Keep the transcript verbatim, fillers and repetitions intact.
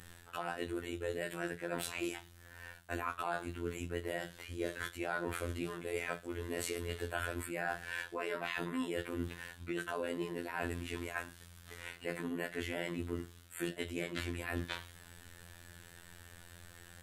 عقائد والعبادات، وهذا كلام صحيح. العقائد والعبادات هي اختيار فردي لا يحق للناس أن يتدخلوا فيها، وهي محمية بقوانين العالم جميعا، لكن هناك جانب في الأديان جميعا